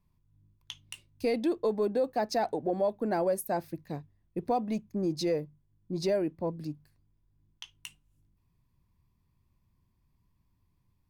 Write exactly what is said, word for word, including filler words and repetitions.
Kedu obodo kacha okpomọkụ na West Africa? Republic Niger, Niger Republic.